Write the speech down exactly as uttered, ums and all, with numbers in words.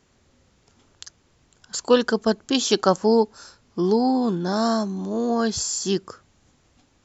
сколько подписчиков у лунамосик